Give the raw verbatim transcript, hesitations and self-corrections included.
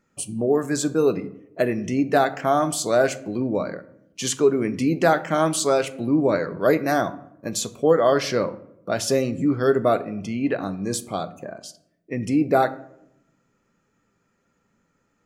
more visibility at Indeed.com slash Blue Wire. Just go to Indeed.com slash Blue Wire right now and support our show by saying you heard about Indeed on this podcast. Indeed.